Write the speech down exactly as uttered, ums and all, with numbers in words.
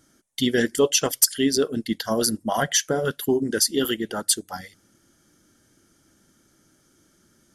Die Weltwirtschaftskrise und die Tausend-Mark-Sperre trugen das ihrige dazu bei.